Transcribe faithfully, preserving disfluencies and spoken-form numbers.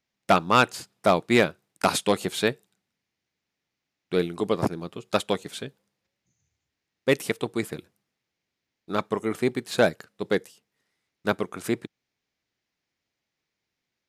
τα μάτς τα οποία τα στόχευσε, του ελληνικού πρωταθλήματος, τα στόχευσε, πέτυχε αυτό που ήθελε. Να προκριθεί επί της ΑΕΚ, το πέτυχε. Να προκριθεί επί